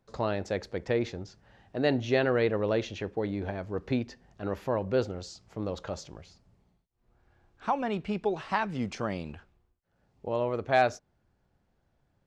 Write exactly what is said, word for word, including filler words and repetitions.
clients' expectations, and then generate a relationship where you have repeat and referral business from those customers. How many people have you trained? Well, over the past